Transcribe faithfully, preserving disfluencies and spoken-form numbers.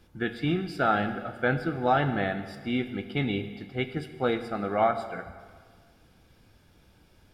The team signed offensive lineman Steve McKinney to take his place on the roster.